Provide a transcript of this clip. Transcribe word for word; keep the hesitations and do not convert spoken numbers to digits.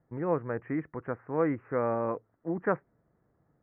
Miloš Mečiš počas svojich uh, účastí